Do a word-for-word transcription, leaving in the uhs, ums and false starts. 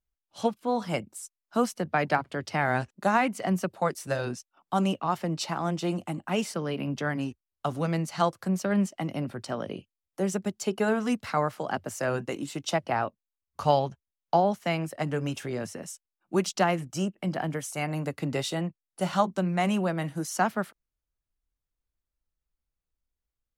Hopeful Hints, hosted by Doctor Tara, guides and supports those on the often challenging and isolating journey of women's health concerns and infertility. There's a particularly powerful episode that you should check out called All Things Endometriosis, which dives deep into understanding the condition to help the many women who suffer from